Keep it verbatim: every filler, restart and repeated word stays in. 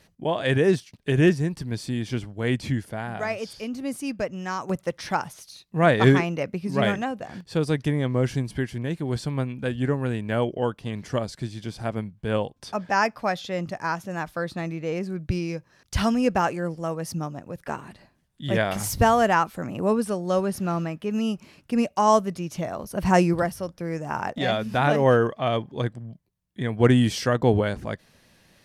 Well, it is it is intimacy. It's just way too fast. Right. It's intimacy, but not with the trust right. behind it, it because right. you don't know them. So it's like getting emotionally and spiritually naked with someone that you don't really know or can trust because you just haven't built. A bad question to ask in that first ninety days would be, tell me about your lowest moment with God. Like, yeah. spell it out for me. What was the lowest moment? Give me give me all the details of how you wrestled through that. Yeah, and that like, or uh, like, you know, what do you struggle with? Like,